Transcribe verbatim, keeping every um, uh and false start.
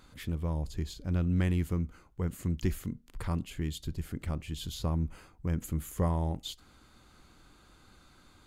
of artists, and then many of them went from different countries to different countries. So some went from France.